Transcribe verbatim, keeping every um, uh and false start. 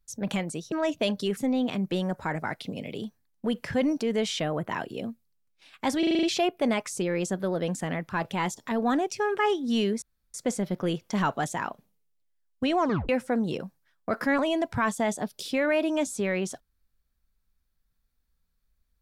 Mackenzie, thank you for listening and being a part of our community. We couldn't do this show without you. As we shape the next series of the Living Centered podcast, I wanted to invite you specifically to help us out. We want to hear from you. We're currently in the process of curating a series